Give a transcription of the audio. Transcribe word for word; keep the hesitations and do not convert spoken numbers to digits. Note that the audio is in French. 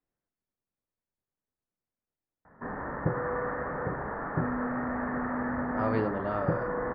Ah oui, non, mais là, euh,